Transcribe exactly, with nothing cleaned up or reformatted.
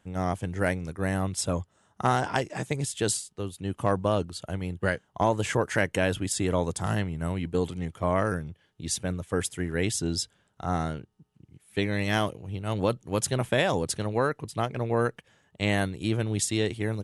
off and dragging the ground. So uh, I, I think it's just those new car bugs. I mean, right. all the short track guys, we see it all the time. You know, you build a new car and you spend the first three races uh, figuring out, you know, what what's going to fail, what's going to work, what's not going to work. And even we see it here in the